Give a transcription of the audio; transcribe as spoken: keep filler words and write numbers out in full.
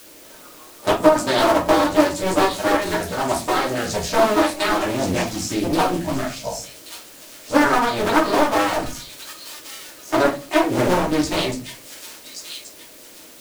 First, they ought to apologize to his upstairs for almost five minutes of showing us out in his Yankee Steve Martin commercial. So I don't know what you got, no bad. So they're everywhere on these games.